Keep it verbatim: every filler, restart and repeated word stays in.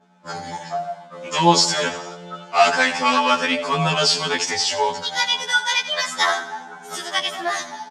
どうして赤い川を渡りこんな場所まで来てしまう。お金で動画で来ました。鈴影様。